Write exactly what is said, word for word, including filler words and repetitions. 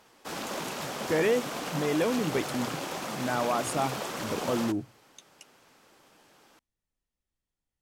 Kare mai launin baƙi na wasa da ƙwallo.